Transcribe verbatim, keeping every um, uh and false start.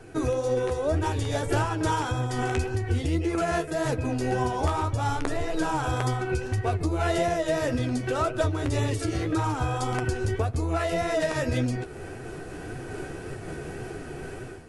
Nalia sana ili niweze kumuoa Pamela, kwa kuwa yeye ni mtoto mwenye heshima, kwa kuwa yeye ni